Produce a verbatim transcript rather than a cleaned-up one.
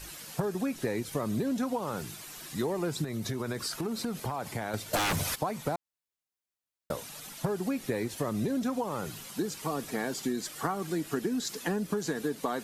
Heard weekdays from noon to one. You're listening to an exclusive podcast of Fight Back. Heard weekdays from noon to one. This podcast is proudly produced and presented by